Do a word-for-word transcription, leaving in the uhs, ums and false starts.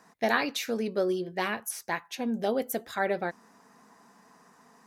But I truly believe that spectrum, though it's a part of our